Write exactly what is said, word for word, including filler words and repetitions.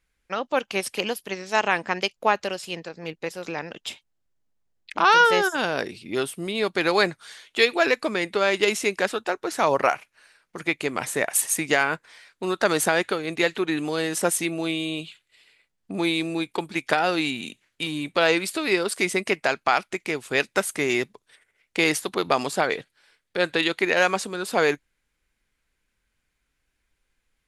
¿no? Porque es que los precios arrancan de cuatrocientos mil pesos la noche. Entonces, Ay, Dios mío, pero bueno, yo igual le comento a ella y si en caso tal, pues ahorrar, porque ¿qué más se hace? Si ya uno también sabe que hoy en día el turismo es así muy, muy, muy complicado y, y por ahí he visto videos que dicen que tal parte, que ofertas, que, que esto, pues vamos a ver. Pero entonces yo quería más o menos saber